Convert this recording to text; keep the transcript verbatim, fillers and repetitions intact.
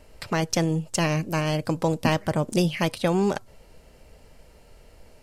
ខ្មែរចិនចាដែលកំពុងតែប្រពនេះហើយខ្ញុំ